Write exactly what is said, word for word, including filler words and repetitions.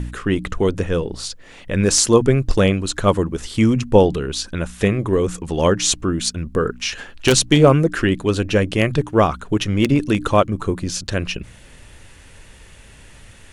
creek toward the hills, and this sloping plain was covered with huge boulders and a thin growth of large spruce and birch. Just beyond the creek was a gigantic rock which immediately caught Mukoki's attention.